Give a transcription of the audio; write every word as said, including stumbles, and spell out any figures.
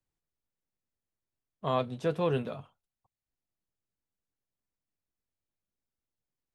ああ、一応通るんだ。